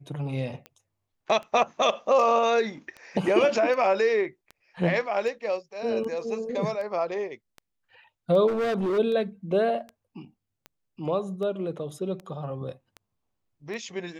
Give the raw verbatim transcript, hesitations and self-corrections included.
الكترونيات. هاي يا باشا عيب عليك، عيب عليك يا أستاذ، يا أستاذ كمال عيب عليك. هو بيقول لك ده مصدر لتوصيل الكهرباء. مش من